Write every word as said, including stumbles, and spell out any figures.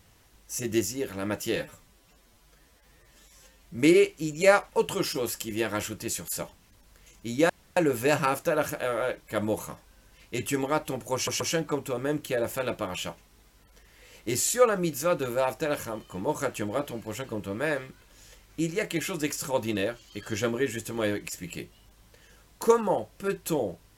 ses désirs, la matière. Mais il y a autre chose qui vient rajouter sur ça. Il y a le ve'ahavta l're'echa kamocha. Et tu aimeras ton prochain comme toi-même, qui est à la fin de la paracha. Et sur la mitzvah de ve'ahavta l're'echa kamocha, tu aimeras ton prochain comme toi-même, il y a quelque chose d'extraordinaire et que j'aimerais justement expliquer. Comment peut-on